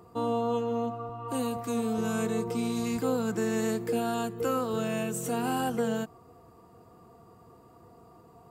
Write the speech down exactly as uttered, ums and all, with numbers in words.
एक लड़की को देखा तो ऐसा लगा